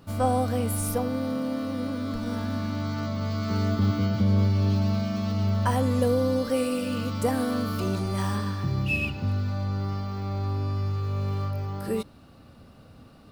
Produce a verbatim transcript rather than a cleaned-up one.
Forêt sombre, à l'orée d'un village que